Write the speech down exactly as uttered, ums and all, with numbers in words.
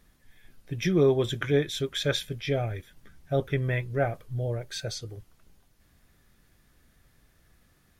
The duo was a great success for Jive, helping make rap more accessible.